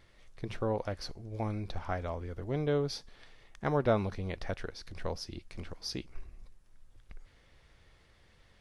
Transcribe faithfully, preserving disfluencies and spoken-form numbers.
Control X one to hide all the other windows, and we're done looking at Tetris. Control C, Control C.